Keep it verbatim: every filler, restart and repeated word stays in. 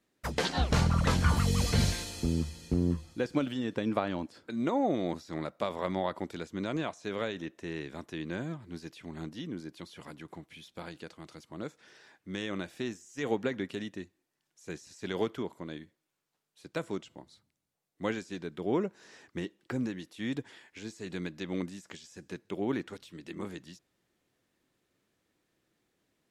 Laisse-moi deviner, t'as une variante. Non, on l'a pas vraiment raconté la semaine dernière. C'est vrai, il était vingt et une heures, nous étions lundi, nous étions sur Radio Campus Paris quatre-vingt-treize neuf, mais on a fait zéro blague de qualité. C'est, c'est le retour qu'on a eu. C'est ta faute, je pense. Moi, j'ai essayé d'être drôle, mais comme d'habitude, j'essaye de mettre des bons disques, j'essaie d'être drôle, et toi, tu mets des mauvais disques.